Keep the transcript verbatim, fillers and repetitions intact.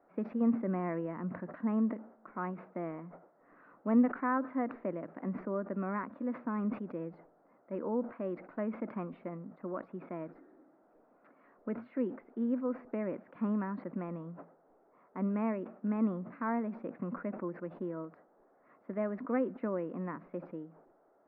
city in Samaria, and proclaimed the Christ there. When the crowds heard Philip and saw the miraculous signs he did, they all paid close attention to what he said. With shrieks, evil spirits came out of many, and many, many paralytics and cripples were healed. So there was great joy in that city.